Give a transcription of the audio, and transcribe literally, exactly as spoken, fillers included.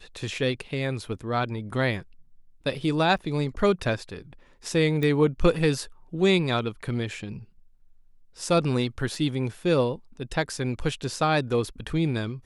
to shake hands with Rodney Grant that he laughingly protested, saying they would put his wing out of commission. Suddenly perceiving Phil, the Texan pushed aside those between them